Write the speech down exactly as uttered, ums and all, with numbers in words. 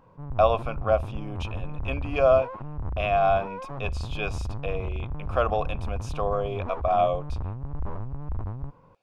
elephant refuge in India, and it's just a incredible, intimate story about